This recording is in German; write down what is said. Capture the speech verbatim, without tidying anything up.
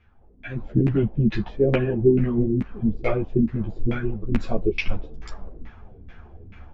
Ein Flügel bietet Ferienwohnungen, im Saal finden bisweilen Konzerte statt.